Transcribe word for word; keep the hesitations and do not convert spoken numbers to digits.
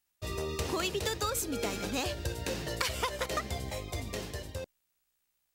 恋人同士みたいだね。